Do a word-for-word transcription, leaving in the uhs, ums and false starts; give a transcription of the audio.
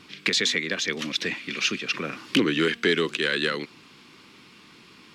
Que se seguirá según usted y los suyos, claro. No, yo espero que haya un...